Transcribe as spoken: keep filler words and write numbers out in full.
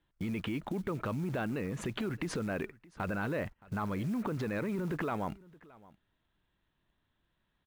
இன்னைக்கு கூட்டம் கம்மிதான்னு செக்யூரிட்டி சொன்னாரு. அதனால நாம இன்னும் கொஞ்ச நேரம் இருந்துக்கலாமாம்.